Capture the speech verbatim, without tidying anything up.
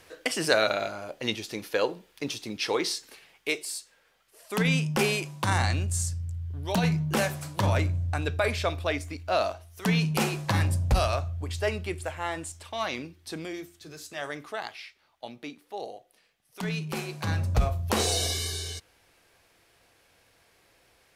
This is a, an interesting fill, interesting choice. It's three E and right, left, right, and the bass drum plays the uh. Three E and uh, which then gives the hands time to move to the snare and crash on beat four. Three E and uh, four.